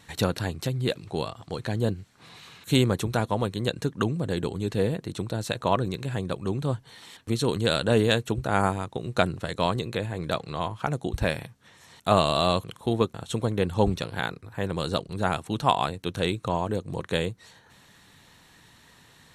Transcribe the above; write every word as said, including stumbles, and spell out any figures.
trở thành trách nhiệm của mỗi cá nhân. Khi mà chúng ta có một cái nhận thức đúng và đầy đủ như thế thì chúng ta sẽ có được những cái hành động đúng thôi. Ví dụ như ở đây chúng ta cũng cần phải có những cái hành động nó khá là cụ thể. Ở khu vực xung quanh đền Hùng chẳng hạn, hay là mở rộng ra ở Phú Thọ, tôi thấy có được một cái